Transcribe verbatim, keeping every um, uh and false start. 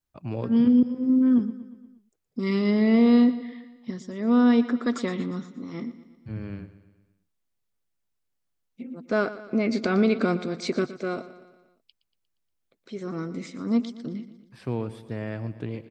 もうう、ーん。ええ。いや、それは行く価値ありますね。うん。え、また、ね、ちょっとアメリカンとは違ったピザなんですよね、きっとね。そうですね、本当に。